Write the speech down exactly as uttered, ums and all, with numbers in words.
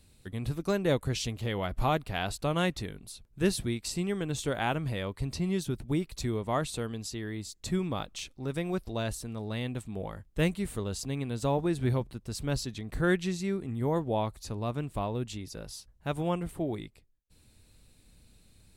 Into the Glendale Christian K Y podcast on iTunes. This week, Senior Minister Adam Hale continues with week two of our sermon series, Too Much, Living with Less in the Land of More. Thank you for listening, and as always, we hope that this message encourages you in your walk to love and follow Jesus. Have a wonderful week.